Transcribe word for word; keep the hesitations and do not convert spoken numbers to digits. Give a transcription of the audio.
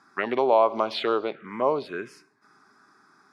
Remember the law of my servant Moses.